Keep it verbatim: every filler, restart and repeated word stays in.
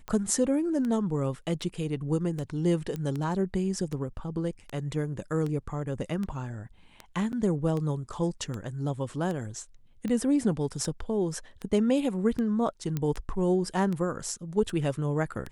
Considering the number of educated women that lived in the latter days of the Republic and during the earlier part of the Empire, and their well-known culture and love of letters, it is reasonable to suppose that they may have written much in both prose and verse, of which we have no record.